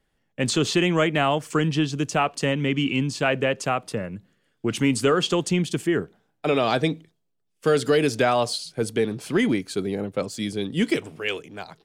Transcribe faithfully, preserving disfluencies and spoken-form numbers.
And so sitting right now, fringes of the top ten, maybe inside that top ten, which means there are still teams to fear. I don't know. I think for as great as Dallas has been in three weeks of the N F L season, you could really knock